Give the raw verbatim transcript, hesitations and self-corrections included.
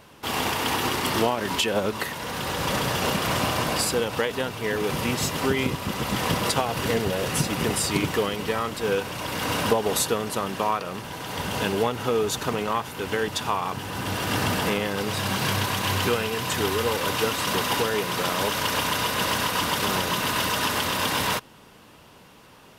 water jug set up right down here with these three top inlets you can see going down to bubble stones on bottom, and one hose coming off the very top and going into a little adjustable aquarium valve. Um,